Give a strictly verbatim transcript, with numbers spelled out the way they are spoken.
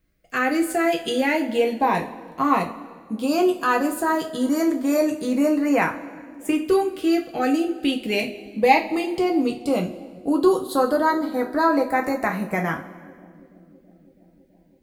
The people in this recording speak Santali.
ᱟᱨᱮᱥᱟᱭ ᱮᱭᱟᱭ ᱜᱮᱞᱵᱟᱨ ᱟᱨ ᱜᱮᱞ ᱟᱨᱮᱥᱟᱭ ᱤᱨᱟᱹᱞ ᱜᱮᱞ ᱤᱨᱟᱹᱞ ᱨᱮᱭᱟᱜ ᱥᱤᱛᱩᱝᱠᱷᱮᱯ ᱚᱞᱤᱢᱯᱤᱠ ᱨᱮ ᱵᱮᱰᱢᱤᱱᱴᱚᱱ ᱢᱤᱫᱴᱟᱝ ᱩᱫᱩᱜ ᱥᱚᱫᱚᱨᱟᱱ ᱦᱮᱯᱨᱟᱣ ᱞᱮᱠᱟᱛᱮ ᱛᱟᱦᱮᱸᱠᱟᱱᱟ ᱾